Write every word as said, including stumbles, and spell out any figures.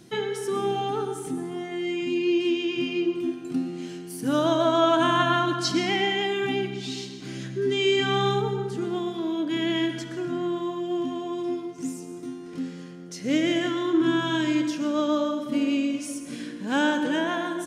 Till my trophies at last